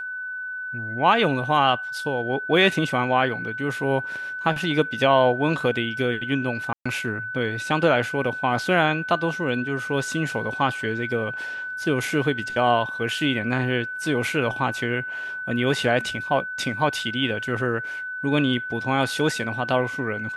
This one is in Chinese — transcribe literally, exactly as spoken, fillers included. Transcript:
嗯，蛙泳的话不错，我我也挺喜欢蛙泳的，就是说它是一个比较温和的一个运动方式。对，相对来说的话，虽然大多数人就是说新手的话学这个自由式会比较合适一点，但是自由式的话，其实呃你游起来挺耗挺耗体力的，就是如果你普通要休闲的话，大多数人